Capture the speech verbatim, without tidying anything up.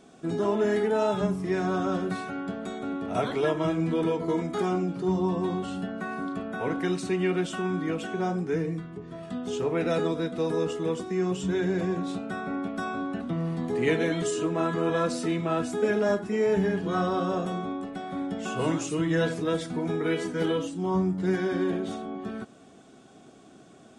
Dándole gracias, aclamándolo con cantos, porque el Señor es un Dios grande, soberano de todos los dioses. Tiene en su mano las cimas de la tierra, son suyas las cumbres de los montes.